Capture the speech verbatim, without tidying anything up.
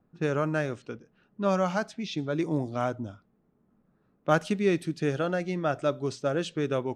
تهران نیفتاده. ناراحت میشیم ولی اونقدر نه. بعد که بیای تو تهران اگه این مطلب گسترش پیدا بکنه